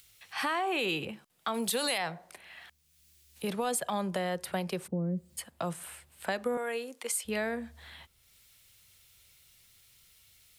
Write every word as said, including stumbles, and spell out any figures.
Hi, I'm Julia. It was on the twenty-fourth of February this year.